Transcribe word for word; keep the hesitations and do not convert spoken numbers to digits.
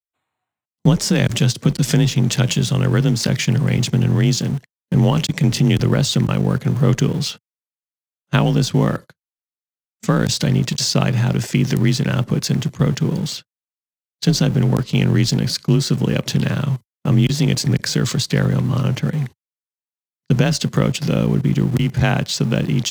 Let's say I've just put the finishing touches on a rhythm section arrangement in Reason and want to continue the rest of my work in Pro Tools. How will this work? First, I need to decide how to feed the Reason outputs into Pro Tools. Since I've been working in Reason exclusively up to now, I'm using its mixer for stereo monitoring. The best approach, though, would be to repatch so that each